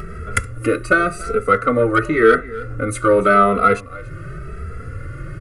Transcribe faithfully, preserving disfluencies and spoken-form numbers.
Get test. If I come over here and scroll down, I